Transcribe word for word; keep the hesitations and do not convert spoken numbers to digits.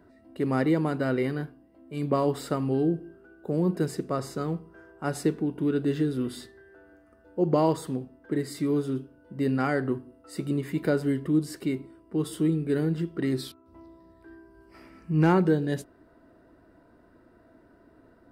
que Maria Madalena embalsamou com antecipação a sepultura de Jesus. O bálsamo precioso de nardo significa as virtudes que possuem grande preço. Nada nesta